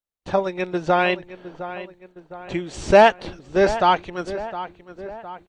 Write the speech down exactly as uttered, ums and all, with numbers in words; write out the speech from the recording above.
telling InDesign to set this document